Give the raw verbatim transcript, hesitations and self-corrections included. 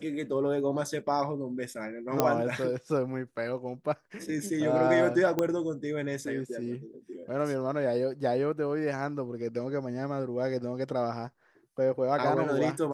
que, que todo lo de goma se pajo, no me sale, no, no aguanta. Eso, eso es muy feo, compa. Sí, sí, yo ah, creo que yo estoy de acuerdo contigo en eso. Sí, sí. Bueno, mi hermano, ya yo, ya yo te voy dejando porque tengo que mañana madrugar, que tengo que trabajar. Pues fue bacano. Ah, bueno, listo.